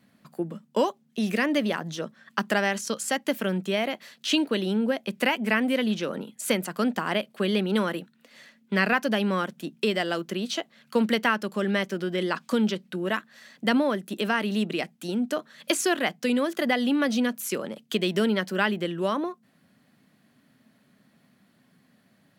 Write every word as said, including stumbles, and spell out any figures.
o Il grande viaggio, attraverso sette frontiere, cinque lingue e tre grandi religioni, senza contare quelle minori. Narrato dai morti e dall'autrice, completato col metodo della congettura, da molti e vari libri a tinto e sorretto inoltre dall'immaginazione che dei doni naturali dell'uomo